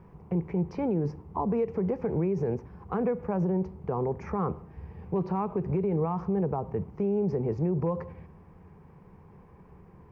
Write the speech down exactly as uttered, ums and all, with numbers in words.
and continues, albeit for different reasons, under President Donald Trump. We'll talk with Gideon Rachman about the themes in his new book,